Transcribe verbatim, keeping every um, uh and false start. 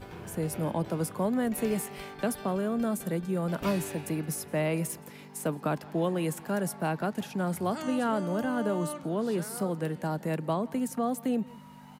No Otavas konvencijas, kas palielinās reģiona aizsardzības spējas. Savukārt Polijas karaspēka atrašanās Latvijā norāda uz Polijas solidaritāti ar Baltijas valstīm